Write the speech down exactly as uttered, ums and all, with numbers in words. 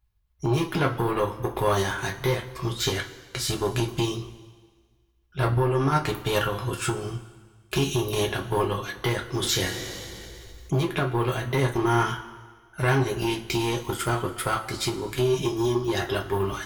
Nyig labolo bokoya adek mucek kicibogi piny. Labolo ma kipito ocung ki inge labolo adek mucek. Nyig labolo adek ma rangigi tye ocwak ocwak kicibogi inyim yat labolo